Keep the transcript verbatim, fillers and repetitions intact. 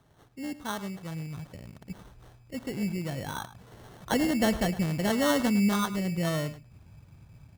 No, pardon running my family. It's as easy as that. I did the best I can, but I realize I'm not going to build